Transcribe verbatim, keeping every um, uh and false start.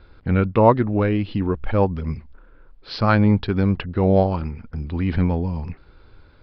In a dogged way he repelled them, signing to them to go on and leave him alone.